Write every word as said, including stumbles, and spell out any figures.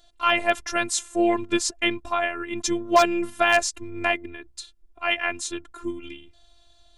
I have transformed this empire into one vast magnet, I answered coolly.